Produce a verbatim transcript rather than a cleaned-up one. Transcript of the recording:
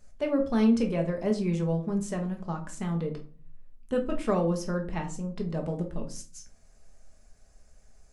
They were playing together as usual when seven o'clock sounded. The patrol was heard passing to double the posts.